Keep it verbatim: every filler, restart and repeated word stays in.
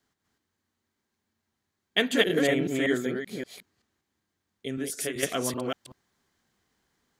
Enter the name for your link. In this case, I want to